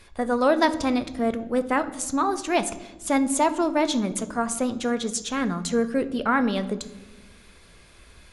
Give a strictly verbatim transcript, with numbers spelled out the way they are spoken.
that the Lord Lieutenant could, without the smallest risk, send several regiments across Saint George's Channel to recruit the army of the